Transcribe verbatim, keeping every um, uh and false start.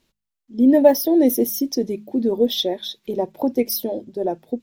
L'innovation nécessite des coûts de recherche et la protection de la propriété.